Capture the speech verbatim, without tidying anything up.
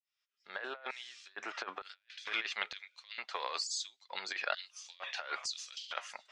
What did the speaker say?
Melanie wedelte bereitwillig mit dem Kontoauszug, um sich einen Vorteil zu verschaffen.